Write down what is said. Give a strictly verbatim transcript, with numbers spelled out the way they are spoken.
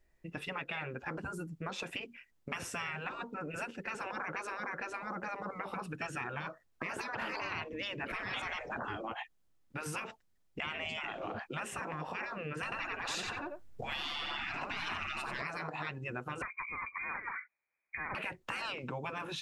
انت في مكان بتحب تنزل تتمشى فيه، بس لو نزلت كذا مره كذا مره كذا مره كذا مره لو خلاص بتزهق، لو عايز اعمل حاجه جديده، فاهم؟ عايز أعمل- بالظبط. يعني لسه مؤخرا نزلت اتمشى و عايز اعمل حاجه جديده، فنزلت كانت تلج وبدا في